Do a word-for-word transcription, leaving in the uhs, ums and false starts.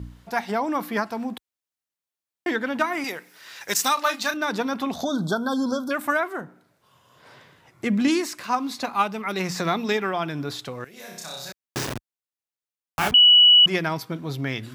You're going to die here. It's not like Jannah, Jannatul Khuld. Jannah, you live there forever. Iblis comes to Adam alayhi salam later on in the story and tells him the announcement was made.